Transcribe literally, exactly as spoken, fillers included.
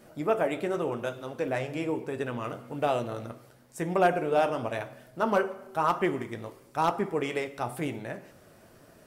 ഇവ കഴിക്കുന്നത് കൊണ്ട് നമുക്ക് ലൈംഗിക ഉത്തേജനമാണ് ഉണ്ടാകുന്നതെന്ന്. സിമ്പിളായിട്ടൊരു ഉദാഹരണം പറയാം. നമ്മൾ കാപ്പി കുടിക്കുന്നു. കാപ്പിപ്പൊടിയിലെ കഫീന്